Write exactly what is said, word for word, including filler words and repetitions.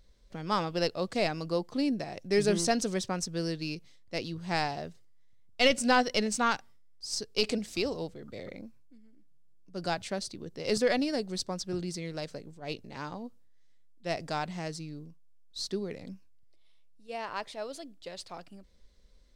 my mom. I'll be like, okay, I'm gonna go clean that. There's mm-hmm. a sense of responsibility that you have, and it's not, and it's not. It can feel overbearing, mm-hmm. but God trusts you with it. Is there any like responsibilities in your life, like right now, that God has you stewarding? Yeah, actually, I was like just talking